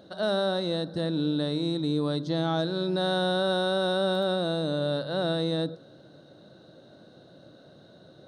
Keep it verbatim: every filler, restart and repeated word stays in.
آية الليل وجعلنا آية